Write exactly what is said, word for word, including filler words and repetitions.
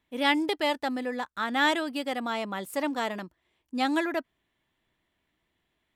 രണ്ട് പേർ തമ്മിലുള്ള അനാരോഗ്യകരമായ മത്സരം കാരണം ഞങ്ങളുടെ